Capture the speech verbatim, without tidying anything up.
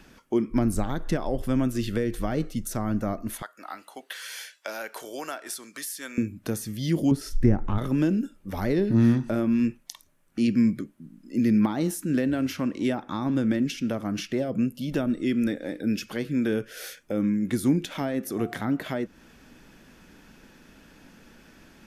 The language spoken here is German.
Und man sagt ja auch, wenn man sich weltweit die Zahlen, Daten, Fakten anguckt, äh, Corona ist so ein bisschen das Virus der Armen, weil mhm. ähm, eben in den meisten Ländern schon eher arme Menschen daran sterben, die dann eben eine entsprechende ähm, Gesundheits- oder Krankheit